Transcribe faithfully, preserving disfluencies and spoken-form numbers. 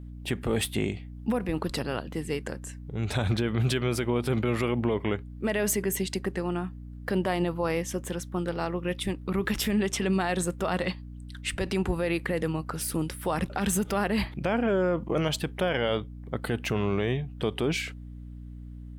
Ce prostii. Vorbim cu celelalte zei toți. Da, începem să căutăm pe în jurul blocului. Mereu se găsește câte una când ai nevoie să-ți răspundă la rugăciuni, rugăciunile cele mai arzătoare. Și pe timpul verii, crede-mă că sunt foarte arzătoare. Dar în așteptarea a Crăciunului, totuși,